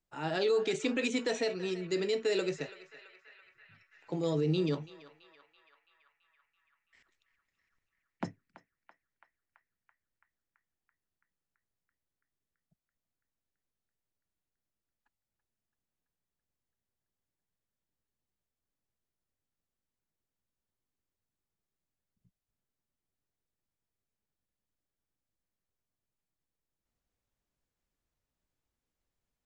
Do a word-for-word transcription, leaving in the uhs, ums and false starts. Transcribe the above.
A- Algo que siempre quisiste hacer, independiente de lo que sea, como de niño.